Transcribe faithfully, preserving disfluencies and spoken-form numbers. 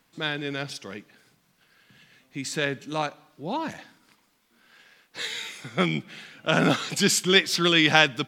man in our street. He said, like, why? and, and I just literally had the